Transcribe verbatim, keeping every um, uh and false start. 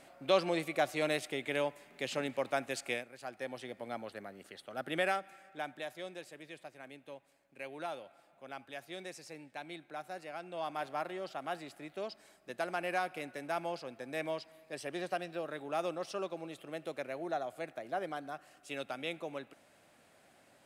dos modificaciones que creo que son importantes que resaltemos y que pongamos de manifiesto. La primera, la ampliación del servicio de estacionamiento regulado, con la ampliación de sesenta mil plazas, llegando a más barrios, a más distritos, de tal manera que entendamos o entendemos el servicio de estacionamiento regulado no solo como un instrumento que regula la oferta y la demanda, sino también como el